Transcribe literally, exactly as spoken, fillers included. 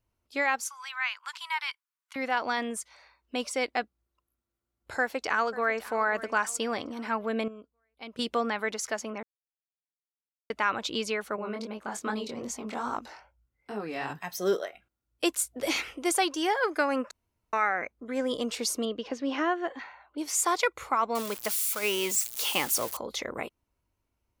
You're absolutely right. Looking at it through that lens makes it a perfect allegory perfect for allegory the glass ceiling and how women and people never discussing their it's that much easier for women to make less money doing the same job. Oh, yeah. Absolutely. It's this idea of going far really interests me because we have we have such a problem with the phrase cancel culture right